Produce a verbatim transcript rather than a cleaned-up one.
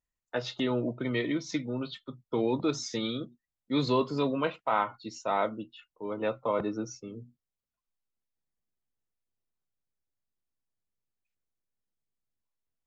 Acho que o, o primeiro e o segundo, tipo, todo assim, e os outros algumas partes, sabe? Tipo, aleatórias assim.